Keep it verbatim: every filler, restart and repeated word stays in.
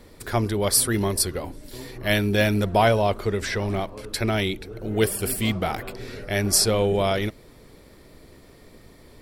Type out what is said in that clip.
come to us three months ago. And then the bylaw could have shown up tonight with the feedback. And so, uh, you know,